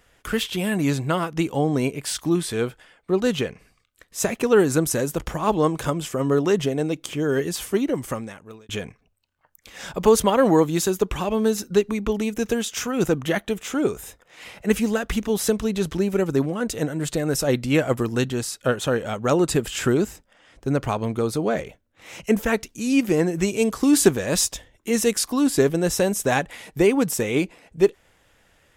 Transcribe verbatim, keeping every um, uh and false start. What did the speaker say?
Christianity is not the only exclusive religion. Secularism says the problem comes from religion and the cure is freedom from that religion. A postmodern worldview says the problem is that we believe that there's truth, objective truth. And if you let people simply just believe whatever they want and understand this idea of religious, or sorry, uh, relative truth, then the problem goes away. In fact, even the inclusivist is exclusive in the sense that they would say that